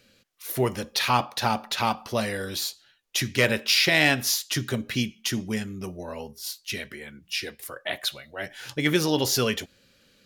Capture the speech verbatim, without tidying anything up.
for the top, top, top players to get a chance to compete to win the world's championship for X-Wing, right? Like, it feels a little silly to